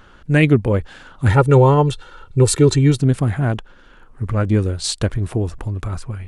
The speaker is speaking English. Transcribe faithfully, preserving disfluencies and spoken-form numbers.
"Nay, good boy, I have no arms, nor skill to use them if I had," replied the other, stepping forth upon the pathway.